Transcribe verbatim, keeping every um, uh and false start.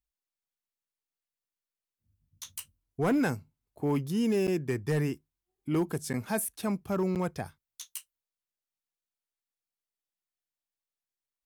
Wannan kogi ne da dare lokacin hasken farin wata.